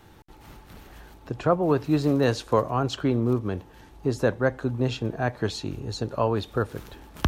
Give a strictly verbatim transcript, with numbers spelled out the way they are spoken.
The trouble with using this for on-screen movement is that recognition accuracy isn't always perfect.